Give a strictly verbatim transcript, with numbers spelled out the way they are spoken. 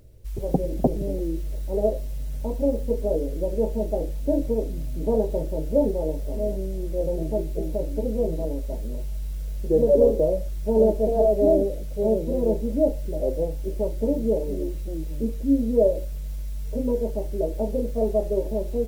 Alors, après le secours, il y a bien Saint-Antoine, quelques Valentin, ça bien Valentin. Valentin, ça très bien Valentin. C'est Valentin Valentin, c'est un frère de Juliette, là. Ils sont très bien. Et puis, comment ça s'appelle? Abdel Salvador,